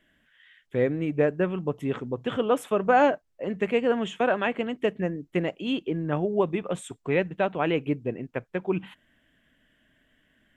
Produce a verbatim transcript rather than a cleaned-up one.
فاهمني؟ ده ده في البطيخ. البطيخ الاصفر بقى انت كده كده مش فارقه معاك ان انت تن- تنقيه، ان هو بيبقى السكريات بتاعته عاليه جدا، انت بتاكل.